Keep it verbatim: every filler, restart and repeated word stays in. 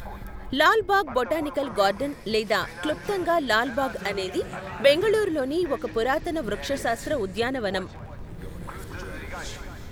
Lal Bagh botanical garden లేదా క్లుప్తంగా లాల్ బాగ్ అనేది బెంగళూరులోని ఒక పురాతన వృక్షశాస్త్ర ఉద్యానవనం.